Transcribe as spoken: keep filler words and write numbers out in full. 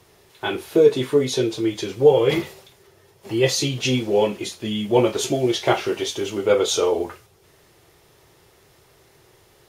and thirty-three centimetres wide, the S E G one is the one of the smallest cash registers we've ever sold.